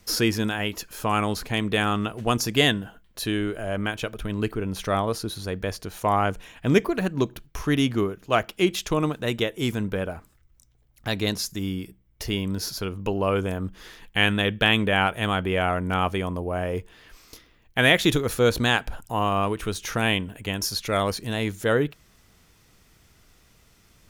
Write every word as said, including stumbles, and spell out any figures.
Season eight finals came down once again to a matchup between Liquid and Astralis. This was a best of five, and Liquid had looked pretty good. Like, each tournament they get even better against the teams sort of below them, and they'd banged out M I B R and Na'Vi on the way. And they actually took the first map, uh, which was Train against Astralis, in a very